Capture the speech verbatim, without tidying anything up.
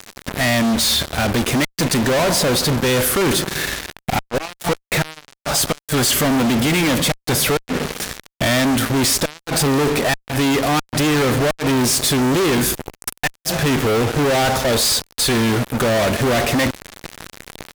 and uh, be connected to God so as to bear fruit. Uh, last week Carl spoke to us from the beginning of chapter three, and we started to look at the idea of what it is to live as people who are close to God, who are connected